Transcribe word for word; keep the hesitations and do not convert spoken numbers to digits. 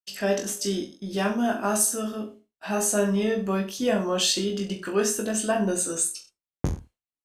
ist die Jame Asr Hassanil Bolkiah Moschee, die die größte des Landes ist.